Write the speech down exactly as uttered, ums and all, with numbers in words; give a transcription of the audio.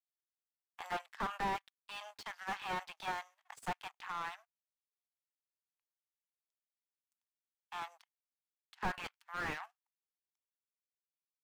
and then come back into the hand again a second time, and tug it through.